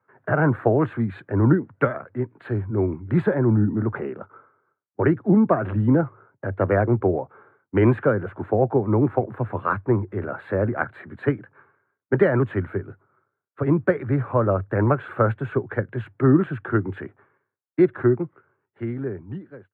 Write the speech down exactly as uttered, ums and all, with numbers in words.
er der en forholdsvis anonym dør ind til nogle lige så anonyme lokaler, hvor det ikke umiddelbart ligner, at der hverken bor mennesker eller skulle foregå nogen form for forretning eller særlig aktivitet. Men det er nu tilfældet. For inde bagved holder Danmarks første såkaldte spøgelseskøkken til. Et køkken, hele ni restaurationer.